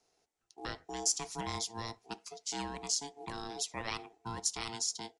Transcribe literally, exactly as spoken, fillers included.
Buckminster Fuller's work with the geodesic gnomes provided both stylistic